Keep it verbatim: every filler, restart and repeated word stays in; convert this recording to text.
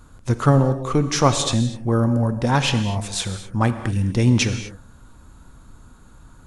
The colonel could trust him where a more dashing officer might be in danger.